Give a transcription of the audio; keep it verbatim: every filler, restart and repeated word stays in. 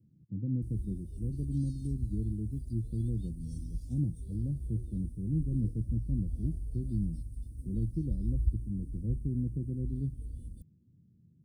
ya da metaprojektiler de bulunabilir, görülecek bir şeyler de bulunabilir. Ama Allah söz konusu olunca metesmekten başka hiç şey bulunmaz. Dolayısıyla Allah dışındaki her şey methedilebilir.